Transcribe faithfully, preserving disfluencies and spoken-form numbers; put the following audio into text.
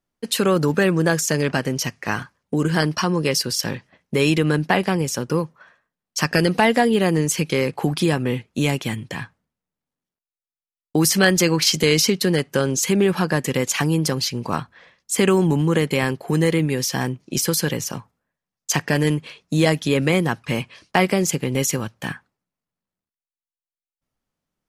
최초로 노벨 문학상을 받은 작가 오르한 파묵의 소설 내 이름은 빨강에서도 작가는 빨강이라는 색의 고귀함을 이야기한다. 오스만 제국 시대에 실존했던 세밀 화가들의 장인 정신과 새로운 문물에 대한 고뇌를 묘사한 이 소설에서 작가는 이야기의 맨 앞에 빨간색을 내세웠다.